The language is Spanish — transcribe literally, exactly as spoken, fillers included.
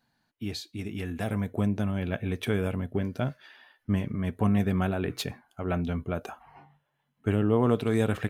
y, es, y, y el darme cuenta, ¿no? El, el hecho de darme cuenta me, me pone de mala leche, hablando en plata. Pero luego el otro día reflexionando